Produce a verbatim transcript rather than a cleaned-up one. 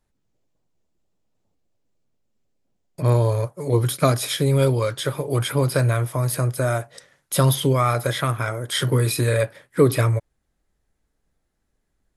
哦，我不知道。其实因为我之后我之后在南方，像在江苏啊，在上海吃过一些肉夹馍。